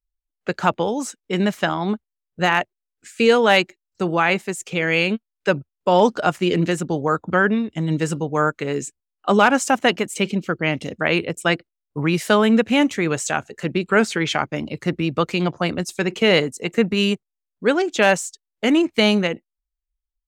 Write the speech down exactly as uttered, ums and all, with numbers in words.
the couples in the film that feel like the wife is carrying the bulk of the invisible work burden. And invisible work is a lot of stuff that gets taken for granted, right? It's like refilling the pantry with stuff. It could be grocery shopping. It could be booking appointments for the kids. It could be really just anything that